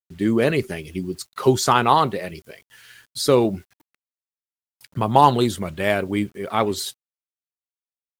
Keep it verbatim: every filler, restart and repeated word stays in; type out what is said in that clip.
do anything, and he would co-sign on to anything. So my mom leaves my dad. We, I was